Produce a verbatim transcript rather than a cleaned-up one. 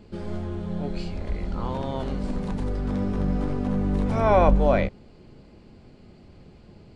Okay, um... oh boy.